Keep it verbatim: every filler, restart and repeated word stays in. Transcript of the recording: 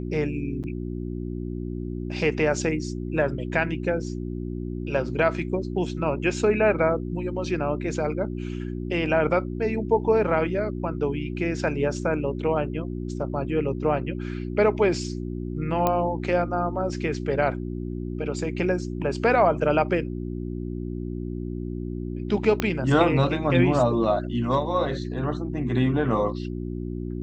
el G T A seis, las mecánicas, los gráficos. Uf, no, yo estoy la verdad muy emocionado que salga. Eh, la verdad me dio un poco de rabia cuando vi que salía hasta el otro año, hasta mayo del otro año, pero pues no queda nada más que esperar. Pero sé que les, la espera valdrá la pena. ¿Tú qué opinas? Yo ¿Qué, no qué, tengo qué ninguna viste? duda. Y luego es, es bastante increíble los,